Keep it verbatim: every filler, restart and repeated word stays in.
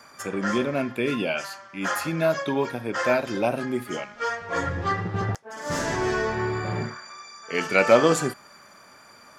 se rindieron ante ellas y China tuvo que aceptar la rendición. El tratado se